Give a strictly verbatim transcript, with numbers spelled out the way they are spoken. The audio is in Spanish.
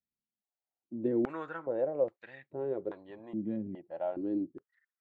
De una u otra manera los tres estaban aprendiendo inglés, literalmente.